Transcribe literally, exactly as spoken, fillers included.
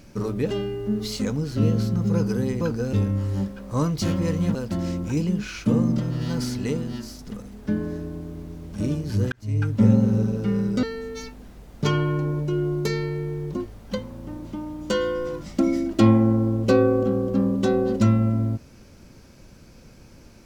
Рубя, всем известно про Грея Багая. Он теперь не богат и лишен наследства из-за тебя.